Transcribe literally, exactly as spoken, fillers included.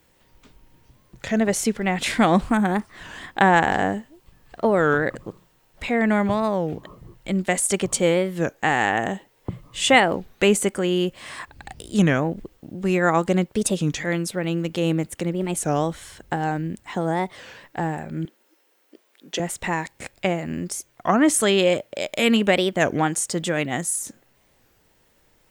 kind of a supernatural uh, or paranormal investigative uh, show. Basically, you know, we're all going to be taking turns running the game. It's going to be myself, um, Hella, um, Jess Pack, and honestly, anybody that wants to join us.